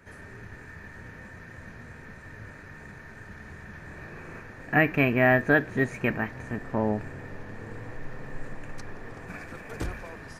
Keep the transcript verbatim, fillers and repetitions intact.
Okay guys, let's just get back to the call.